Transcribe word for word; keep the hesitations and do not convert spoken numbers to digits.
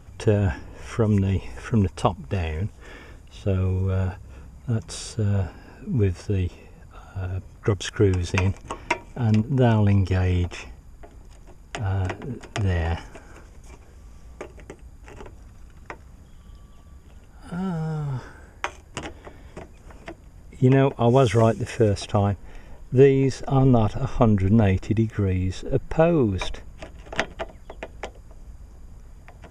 uh, from the from the top down. So uh, that's uh, with the uh, grub screws in, and they'll engage uh, there. Uh, you know, I was right the first time. These are not one hundred eighty degrees opposed.